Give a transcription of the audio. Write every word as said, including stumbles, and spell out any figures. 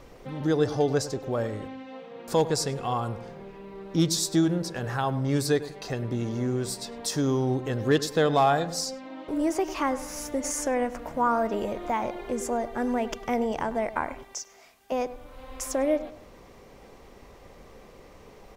really holistic way, focusing on each student and how music can be used to enrich their lives. Music has this sort of quality that is unlike any other art. It sort of